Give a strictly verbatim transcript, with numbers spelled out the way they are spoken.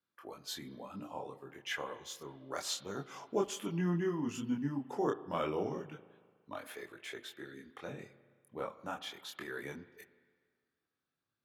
One scene one, Oliver to Charles the Wrestler. What's the new news in the new court, my lord? My favorite Shakespearean play. Well, not Shakespearean.